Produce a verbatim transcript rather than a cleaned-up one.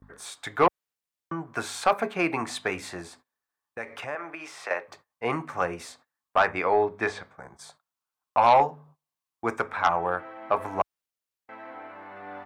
to go beyond the suffocating spaces that can be set in place by the old disciplines, all with the power of love.